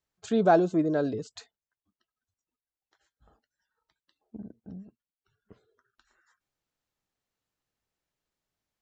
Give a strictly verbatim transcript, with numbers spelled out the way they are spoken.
three values within a list.